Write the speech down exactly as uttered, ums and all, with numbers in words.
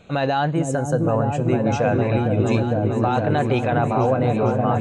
मैदान थी संसद भवन सुधी विशाल रेली योजी पाकना टेकाना भाव अने लोभमां